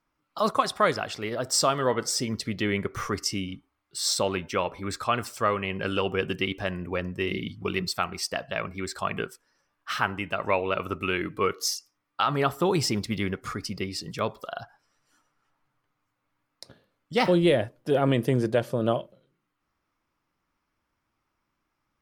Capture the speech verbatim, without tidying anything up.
I was quite surprised, actually. Simon Roberts seemed to be doing a pretty solid job. He was kind of thrown in a little bit at the deep end when the Williams family stepped down. He was kind of handed that role out of the blue. But, I mean, I thought he seemed to be doing a pretty decent job there. Yeah. Well, yeah. I mean, things are definitely not